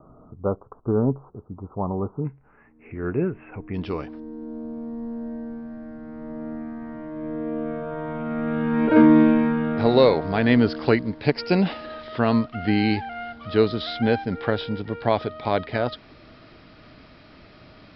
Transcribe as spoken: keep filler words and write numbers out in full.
the best experience if you just want to listen. Here it is. Hope you enjoy. Hello, my name is Clayton Pixton from the Joseph Smith Impressions of a Prophet podcast.